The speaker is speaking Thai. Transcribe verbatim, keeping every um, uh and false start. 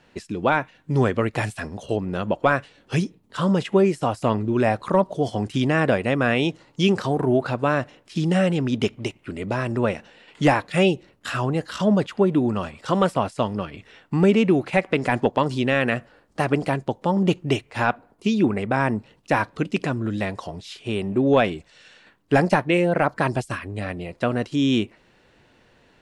หรือว่าหน่วยบริการสังคมนะบอกว่าเฮ้ยเข้ามาช่วยสอดส่องดูแลครอบครัวของทีน่าหน่อยได้ไหมยิ่งเขารู้ครับว่าทีน่าเนี่ยมีเด็กๆอยู่ในบ้านด้วยอยากให้เขาเนี่ยเข้ามาช่วยดูหน่อยเข้ามาสอดส่องหน่อยไม่ได้ดูแค่เป็นการปกป้องทีน่านะแต่เป็นการปกป้องเด็กๆครับที่อยู่ในบ้านจากพฤติกรรมรุนแรงของเชนด้วยหลังจากได้รับการประสานงานเนี่ยเจ้าหน้าที่